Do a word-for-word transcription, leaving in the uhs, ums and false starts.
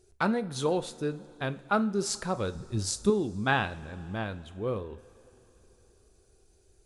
Unexhausted and undiscovered is still man and man's world.